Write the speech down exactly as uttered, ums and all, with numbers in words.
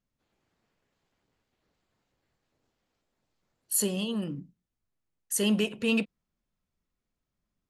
Sim, sim, bi- ping,